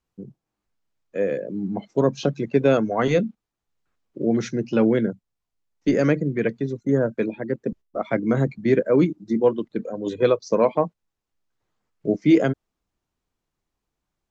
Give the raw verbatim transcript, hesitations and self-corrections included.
آه، محفورة بشكل كده معين ومش متلونة. في أماكن بيركزوا فيها في الحاجات تبقى حجمها كبير قوي، دي برضو بتبقى مذهلة بصراحة. وفي